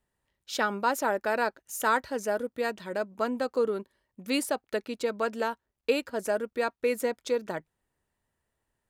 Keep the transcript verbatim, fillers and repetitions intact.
शांबा साळकाराक साठ हजार रुपया धाडप बंद करून द्विसप्तकी चे बदला एक हजार रुपया पेझॅप चेर धाड.